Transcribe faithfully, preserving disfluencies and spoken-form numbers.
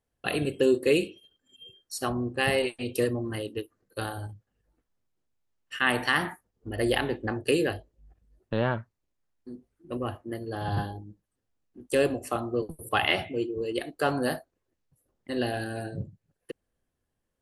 bảy mươi tư ký. Xong cái chơi môn này được uh, hai tháng mà đã giảm được năm ký rồi. Thế à? Đúng rồi, nên là chơi một phần vừa khỏe vừa, vừa giảm cân nữa, nên là